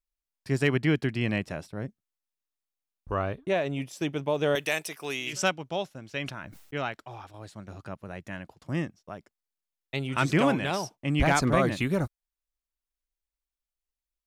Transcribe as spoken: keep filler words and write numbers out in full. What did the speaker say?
Because they would do it through D N A test, right? Right. Yeah, and you'd sleep with both. They're identically... You slept with both of them same time. You're like, oh, I've always wanted to hook up with identical twins. Like, and you just I'm doing don't this. Know. And you That's got pregnant. You gotta...